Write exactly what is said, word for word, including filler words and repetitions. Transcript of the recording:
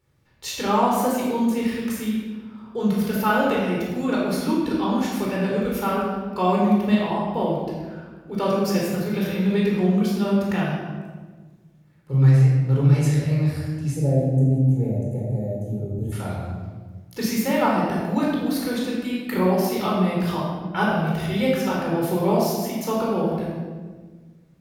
Die Strassen waren unsicher und auf den Feldern haben die Bauern aus lauter Angst vor diesen Überfällen gar nichts mehr angebaut. Und daraus hat es natürlich immer wieder Hungersnöte gegeben. Warum haben sich, warum haben sich eigentlich die Israeliten nicht gewehrt gegen die Überfälle? Der Sisera hatte eine gut ausgerüstete, grosse Armee gehabt, eben mit Kriegswagen, die von Ross gezogen wurden.